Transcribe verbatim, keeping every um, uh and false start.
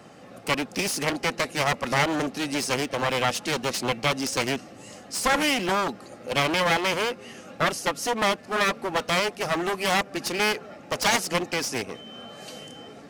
करीब तीस घंटे तक यहाँ प्रधानमंत्री जी सहित हमारे राष्ट्रीय अध्यक्ष नड्डा जी सहित सभी लोग रहने वाले हैं। और सबसे महत्वपूर्ण आपको बताएं कि हम लोग यहाँ पिछले पचास घंटे से हैं।